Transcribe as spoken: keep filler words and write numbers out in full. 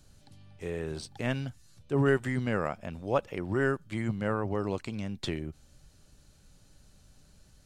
is in the rear view mirror, and what a rear view mirror we're looking into.